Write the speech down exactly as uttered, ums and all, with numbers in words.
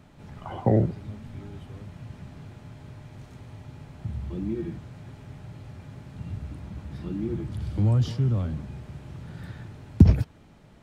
Oh. Unmuted. Unmuted. Why should I?